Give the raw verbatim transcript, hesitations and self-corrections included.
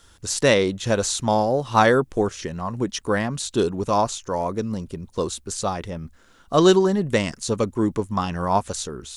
The stage had a small, higher portion on which Graham stood with Ostrog and Lincoln close beside him, a little in advance of a group of minor officers.